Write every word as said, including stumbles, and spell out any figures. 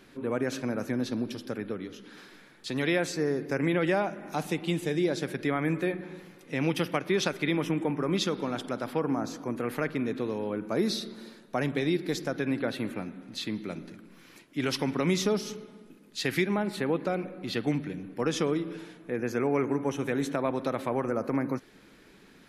de varias generaciones en muchos territorios. Señorías, eh, termino ya. Hace quince días, efectivamente, en muchos partidos adquirimos un compromiso con las plataformas contra el fracking de todo el país para impedir que esta técnica se implante. Y los compromisos se firman, se votan y se cumplen. Por eso hoy, eh, desde luego, el Grupo Socialista va a votar a favor de la toma en consideración